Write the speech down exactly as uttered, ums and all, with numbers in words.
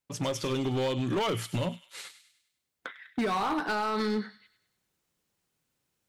Meisterin geworden, läuft, ne? Ja, ähm,